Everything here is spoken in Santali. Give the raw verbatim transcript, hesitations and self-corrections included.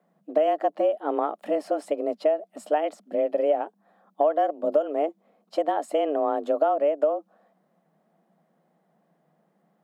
ᱫᱟᱭᱟ ᱠᱟᱛᱮ ᱟᱢᱟᱜ ᱯᱷᱨᱮᱥᱳ ᱥᱤᱜᱽᱱᱮᱪᱟᱨ ᱥᱞᱟᱭᱤᱥᱰ ᱵᱨᱮᱰ ᱨᱮᱭᱟᱜ ᱚᱨᱰᱟᱨ ᱵᱚᱫᱚᱞ ᱢᱮ ᱪᱮᱫᱟᱜ ᱥᱮ ᱱᱚᱣᱟ ᱡᱚᱜᱟᱣ ᱨᱮ ᱫᱚ